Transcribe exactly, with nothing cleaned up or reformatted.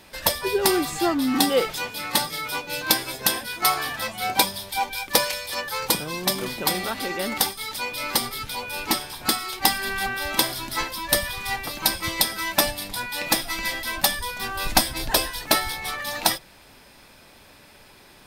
There's always some nick. Oh, he's coming back again.